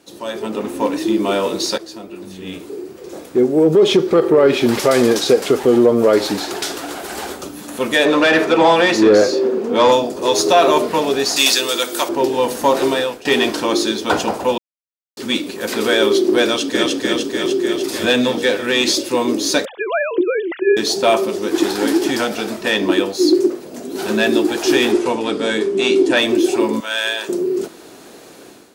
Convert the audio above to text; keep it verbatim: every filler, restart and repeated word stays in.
five hundred forty-three mile and six hundred and three. Yeah, well, what's your preparation, training, et cetera for the long races? For getting them ready for the long races? Yeah. Well, I'll, I'll start off probably this season with a couple of forty mile training crosses, which will probably be a week if the weather's, weather's good, good, good, good. And then they'll get raced from six to Stafford, which is about two hundred and ten miles. And then they'll be trained probably about eight times from uh,